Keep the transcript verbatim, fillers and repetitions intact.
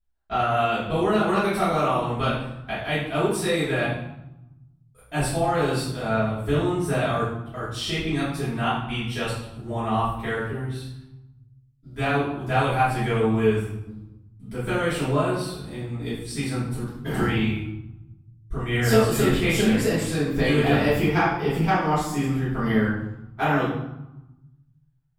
Uh, but we're not we're not going to talk about all of them. But I, I I would say that as far as uh, villains that are are shaping up to not be just one-off characters, that that would have to go with the Federation was in if season th- three premiere. So, so, so here's an interesting thing. And if you have if you haven't watched the season three premiere, I don't know.